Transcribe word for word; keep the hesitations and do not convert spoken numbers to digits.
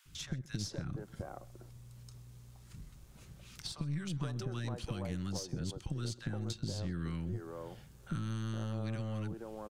Check this out. So here's my delay plugin. Let's see, let's pull this down to zero. Uh, we don't want to